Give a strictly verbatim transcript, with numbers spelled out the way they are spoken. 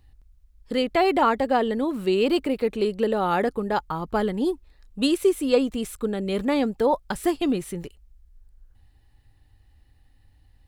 Retired ఆటగాళ్లను వేరే cricket లీగ్లలో ఆడకుండా ఆపాలని బీసీసీఐ తీసుకున్న నిర్ణయంతో అసహ్యమేసింది.